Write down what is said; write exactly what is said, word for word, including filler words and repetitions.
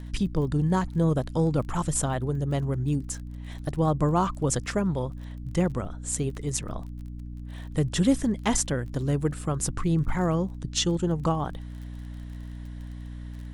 People do not know that Huldah prophesied when the men were mute, that while Barak was a tremble, Deborah saved Israel. That Judith and Esther delivered from supreme peril the children of God.